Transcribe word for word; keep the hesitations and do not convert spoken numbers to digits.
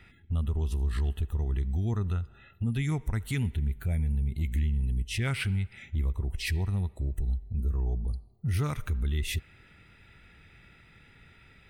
над розово-желтой кровлей города, над ее прокинутыми каменными и глиняными чашами и вокруг черного купола гроба. Жарко блещет